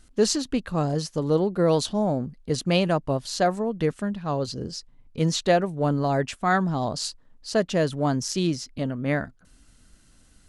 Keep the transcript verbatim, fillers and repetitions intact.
This is because the little girl's home is made up of several different houses instead of one large farmhouse, such as one sees in America.